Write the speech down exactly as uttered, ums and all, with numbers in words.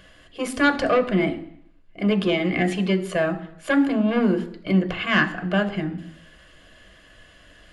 He stopped to open it, and again, as he did so, something moved in the path above him.